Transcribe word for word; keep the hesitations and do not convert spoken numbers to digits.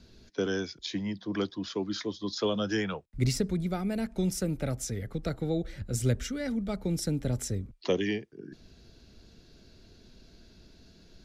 které činí tuhletu souvislost docela nadějnou. Když se podíváme na koncentraci jako takovou, zlepšuje hudba koncentraci? Tady